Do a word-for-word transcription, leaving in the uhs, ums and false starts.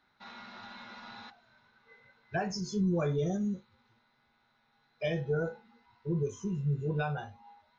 L'altitude moyenne est de au-dessus du niveau de la mer.